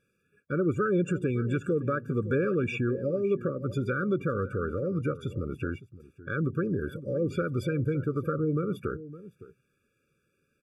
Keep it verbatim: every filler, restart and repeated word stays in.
And it was very interesting, and just going back to the bail issue, all the provinces and the territories, all the justice ministers and the premiers all said the same thing to the federal minister.